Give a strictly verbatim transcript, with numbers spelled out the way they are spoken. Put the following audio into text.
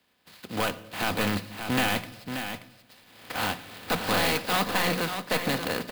what happened next, next, got the plague, all kinds of sicknesses.